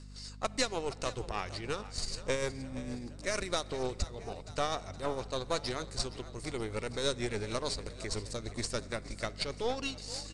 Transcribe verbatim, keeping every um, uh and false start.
Abbiamo voltato pagina, ehm, è arrivato Tiago Motta, abbiamo voltato pagina anche sotto il profilo, mi verrebbe da dire, della rosa, perché sono stati acquistati tanti calciatori.